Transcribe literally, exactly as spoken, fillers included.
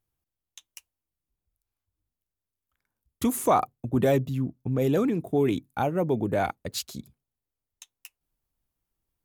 Tuffa guda biyu mai launin kore an raba guda a ciki.